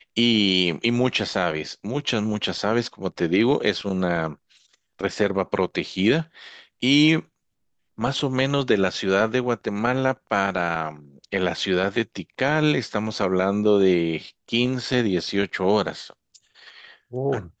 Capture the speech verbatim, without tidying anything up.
y, y muchas aves, muchas, muchas aves, como te digo, es una reserva protegida y más o menos de la ciudad de Guatemala para mm, en la ciudad de Tikal estamos hablando de quince dieciocho horas. Oh,